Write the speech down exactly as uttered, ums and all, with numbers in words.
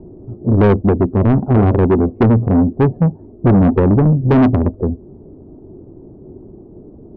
Les dedicará a la Revolución Francesa y Napoleón Bonaparte.